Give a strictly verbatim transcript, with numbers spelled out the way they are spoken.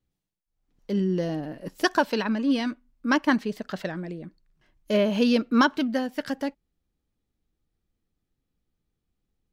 الثقة في العملية ما كان في ثقة في العملية. هي ما بتبدأ ثقتك